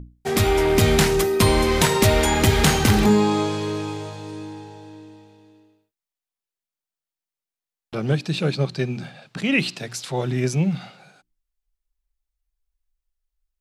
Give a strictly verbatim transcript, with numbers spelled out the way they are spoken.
Dann möchte ich euch noch den Predigttext vorlesen.